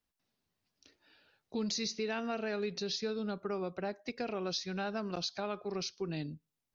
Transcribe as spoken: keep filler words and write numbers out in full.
Consistirà en la realització d'una prova pràctica relacionada amb l'escala corresponent.